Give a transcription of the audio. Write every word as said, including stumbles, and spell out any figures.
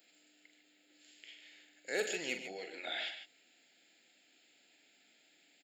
Это не больно.